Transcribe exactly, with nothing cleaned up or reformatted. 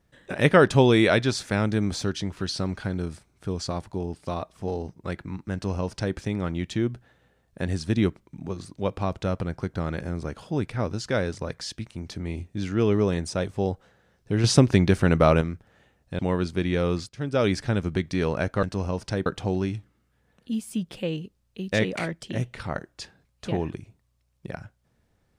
Eckhart Tolle, I just found him searching for some kind of philosophical, thoughtful, like mental health type thing on YouTube. And his video was what popped up, and I clicked on it, and I was like, holy cow, this guy is like speaking to me. He's really, really insightful. There's just something different about him. And more of his videos. Turns out he's kind of a big deal. Eckhart, mental health type, Tolle. E C K H A R T. Eckhart Tolle. Yeah. yeah.